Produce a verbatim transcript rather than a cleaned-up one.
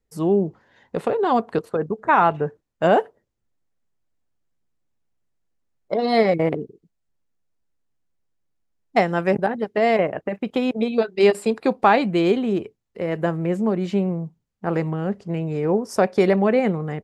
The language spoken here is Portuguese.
azul. Eu falei, não, é porque eu sou educada. Hã? É, é, na verdade, até, até fiquei meio a meio assim, porque o pai dele é da mesma origem alemã que nem eu, só que ele é moreno, né?